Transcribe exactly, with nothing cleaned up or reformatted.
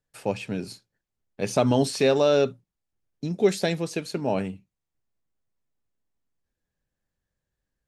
Forte mesmo. Essa mão, se ela encostar em você, você morre.